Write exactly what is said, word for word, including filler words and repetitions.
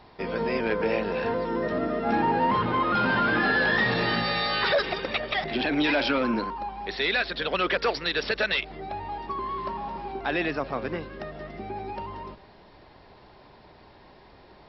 Venez, ma belle. J'aime mieux la jaune. Essayez-la, c'est une Renault quatorze née de cette année. Allez les enfants, venez.